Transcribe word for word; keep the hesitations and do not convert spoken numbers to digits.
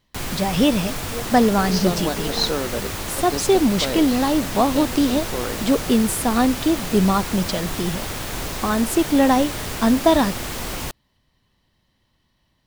जाहिर है बलवान ही जीतेगा। सबसे मुश्किल लड़ाई वह होती है जो इंसान के दिमाग में चलती है। मानसिक लड़ाई अंतरात्मा